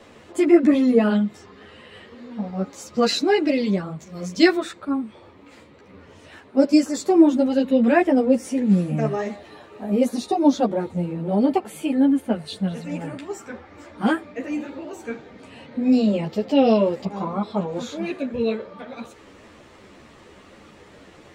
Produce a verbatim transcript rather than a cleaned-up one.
Тебе бриллиант. Вот, сплошной бриллиант. У нас девушка. Вот если что, можно вот эту убрать, она будет сильнее. Давай. Если что, можешь обратно ее. Но она так сильно достаточно развивает. Это не дробовозка? А? Это не дробовозка? Нет, это такая а, хорошая. Это было...